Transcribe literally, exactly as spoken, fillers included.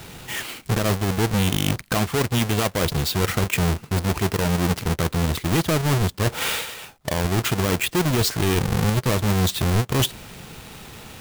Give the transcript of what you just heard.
гораздо удобнее и комфортнее и безопаснее совершать, чем с двухлитровым двигателем. Поэтому если есть возможность, то лучше два и четыре, если нет возможности, ну просто